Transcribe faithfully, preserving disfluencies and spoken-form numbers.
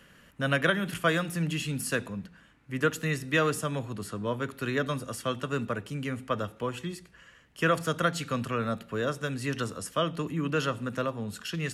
Na nagraniu trwającym dziesięć sekund widoczny jest biały samochód osobowy, który jadąc asfaltowym parkingiem wpada w poślizg. Kierowca traci kontrolę nad pojazdem, zjeżdża z asfaltu i uderza w metalową skrzynię